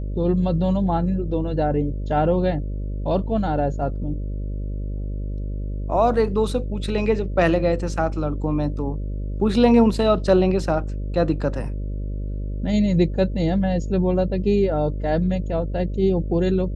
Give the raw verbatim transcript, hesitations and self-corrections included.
तो मत दोनों मानी तो दोनों जा रही हैं, चार हो गए। और कौन आ रहा है साथ में? और एक दो से पूछ लेंगे, जब पहले गए थे साथ लड़कों में तो पूछ लेंगे उनसे और चल लेंगे साथ। क्या दिक्कत है? नहीं नहीं दिक्कत नहीं है, मैं इसलिए बोल रहा था कि कैब में क्या होता है कि वो पूरे लोग